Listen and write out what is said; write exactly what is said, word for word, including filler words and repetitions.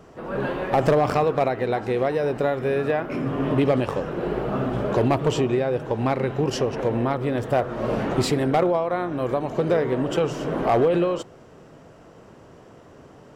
Ha trabajado para que la que vaya detrás de ella viva mejor, con más posibilidades, con más recursos, con más bienestar. Y sin embargo ahora nos damos cuenta de que muchos abuelos